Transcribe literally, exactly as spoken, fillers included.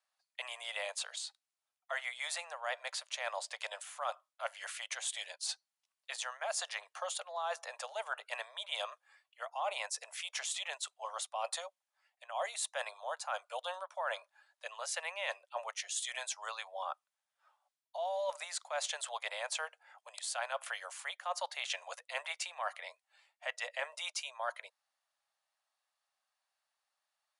and you need answers. Are you using the right mix of channels to get in front of your future students? Is your messaging personalized and delivered in a medium your audience and future students will respond to? And are you spending more time building reporting than listening in on what your students really want? All of these questions will get answered when you sign up for your free consultation with M D T Marketing. Head to M D T Marketing.